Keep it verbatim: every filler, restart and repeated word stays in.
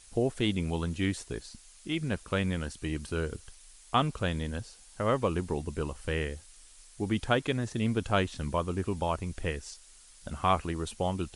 Poor feeding will induce this, even if cleanliness be observed. Uncleanliness, however liberal the bill of fare, will be taken as an invitation by the little biting pests, and heartily responded